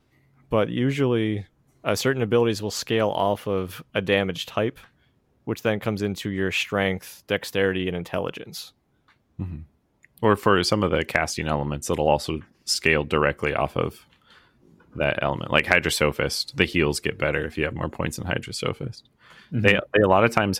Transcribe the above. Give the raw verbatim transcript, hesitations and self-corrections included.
but usually uh, certain abilities will scale off of a damage type, which then comes into your strength, dexterity, and intelligence. Mm-hmm. Or for some of the casting elements, it'll also scale directly off of that element. Like Hydrosophist, the heals get better if you have more points in Hydrosophist. Mm-hmm. They, they a lot of times